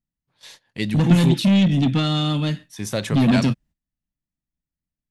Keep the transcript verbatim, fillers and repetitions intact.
Et du Il n'a coup, pas faut... l'habitude, il n'est pas. Ouais, c'est ça, tu il vois. est Puis là, amateur.